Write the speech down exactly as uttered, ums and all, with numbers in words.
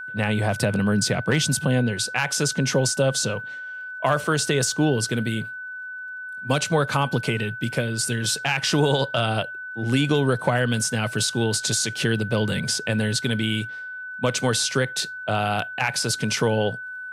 Now you have to have an emergency operations plan. There's access control stuff. So our first day of school is going to be much more complicated because there's actual uh, legal requirements now for schools to secure the buildings. And there's going to be much more strict uh, access control